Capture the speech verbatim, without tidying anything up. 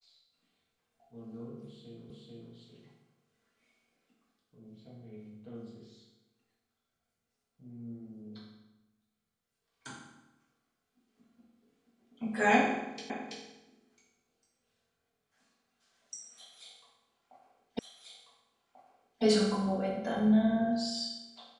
uno, cero, cero, cero. Vamos a ver entonces. Mm. Okay. Son como ventanas.